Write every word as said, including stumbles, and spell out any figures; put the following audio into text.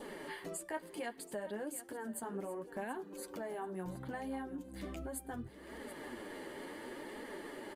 Z kartki A cztery skręcam rurkę, sklejam ją klejem, następnie